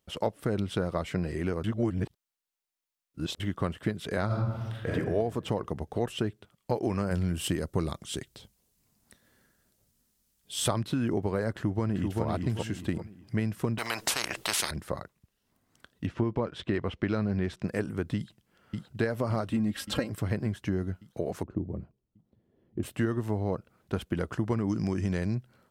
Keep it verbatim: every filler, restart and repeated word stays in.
opfattelse af rationale, og det konsekvens er, at de overfortolker på kort sigt og underanalyserer på lang sigt. Samtidig opererer klubberne i et forretningssystem med en fundamental designfejl. I fodbold skaber spillerne næsten al værdi. Derfor har de en ekstrem forhandlingsstyrke over for klubberne. Et styrkeforhold, der spiller klubberne ud mod hinanden